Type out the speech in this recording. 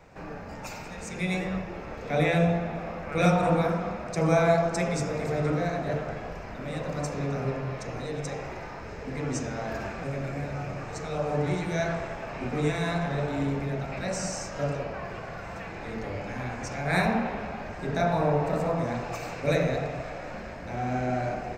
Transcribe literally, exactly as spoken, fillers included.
Sini nih, kalian pulang ke rumah, coba cek di Spotify juga ada namanya Tepat sepuluh tahun, coba aja dicek, mungkin bisa dengar-dengar. Terus kalau mau beli juga bukunya ada di binatang press dot com. Gitu. Nah sekarang kita mau perform ya, boleh ya? Uh,